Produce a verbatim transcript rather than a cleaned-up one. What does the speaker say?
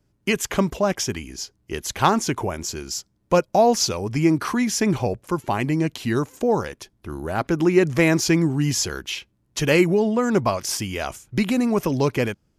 its complexities, its consequences, but also the increasing hope for finding a cure for it through rapidly advancing research. Today we'll learn about C F, beginning with a look at it